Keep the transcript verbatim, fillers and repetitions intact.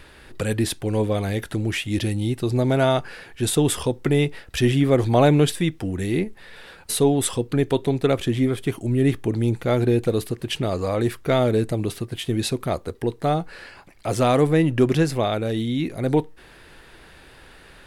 predisponované k tomu šíření. To znamená, že jsou schopny přežívat v malém množství půdy, jsou schopny potom teda přežívat v těch umělých podmínkách, kde je ta dostatečná zálivka, kde je tam dostatečně vysoká teplota a zároveň dobře zvládají, anebo